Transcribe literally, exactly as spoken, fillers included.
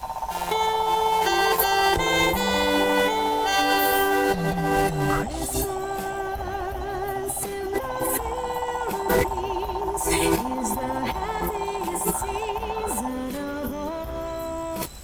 Is the happiest season of all.